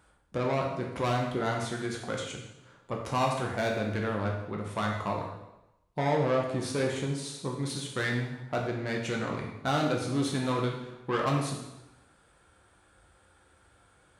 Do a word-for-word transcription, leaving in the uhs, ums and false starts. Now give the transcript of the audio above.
Bella declined to answer this question, but tossed her head and bit her lip with a fine color. All her accusations of Missus Vrain had been made generally, and, as Lucy noted, were unsupported